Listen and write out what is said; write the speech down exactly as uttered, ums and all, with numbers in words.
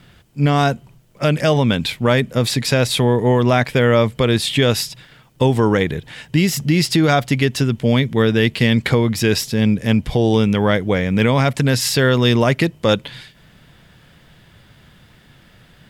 not an element, right, of success or, or lack thereof, but it's just overrated. These these two have to get to the point where they can coexist and, and pull in the right way. And they don't have to necessarily like it, but